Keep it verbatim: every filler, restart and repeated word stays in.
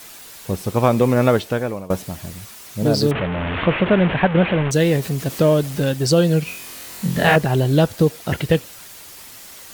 فالثقافه عندهم ان انا بشتغل وانا بسمع حاجه. بالظبط. خاصه انت حد مثلا زيك انت بتقعد ديزاينر، انت قاعد على اللابتوب اركيتكت